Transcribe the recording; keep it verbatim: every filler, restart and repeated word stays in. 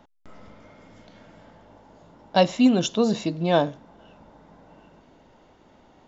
афина что за фигня